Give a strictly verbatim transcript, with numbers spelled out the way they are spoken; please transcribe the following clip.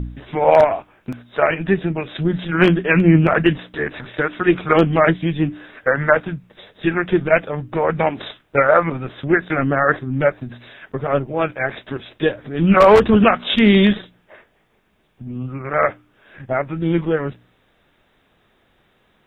Four. Scientists in both Switzerland and the United States successfully cloned mice using a method similar to that of Gordon's. However, the Swiss and American methods required one extra step. And no, it was not cheese. After the nuclear was